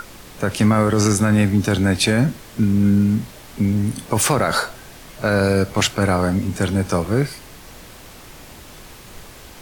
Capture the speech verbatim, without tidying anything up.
takie małe rozeznanie w internecie. Po forach poszperałem internetowych